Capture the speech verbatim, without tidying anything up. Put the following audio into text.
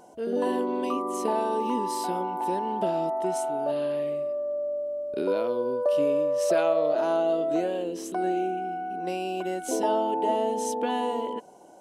Let me tell you something about this life. Low-key, so obviously needed, so desperate.